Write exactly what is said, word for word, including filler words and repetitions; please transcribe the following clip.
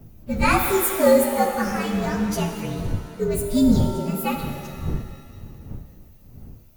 The Vasseys closed up behind young Geoffrey, who was pinioned in a second.